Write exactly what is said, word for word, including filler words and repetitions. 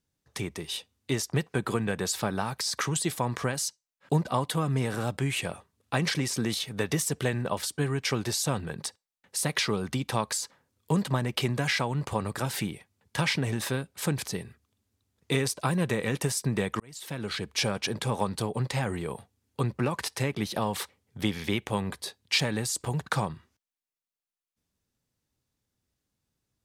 tätig, ist Mitbegründer des Verlags Cruciform Press und Autor mehrerer Bücher, einschließlich The Discipline of Spiritual Discernment, Sexual Detox und Meine Kinder schauen Pornografie. Taschenhilfe fünfzehn. Er ist einer der Ältesten der Grace Fellowship Church in Toronto, Ontario und bloggt täglich auf w w w punkt chalice punkt com.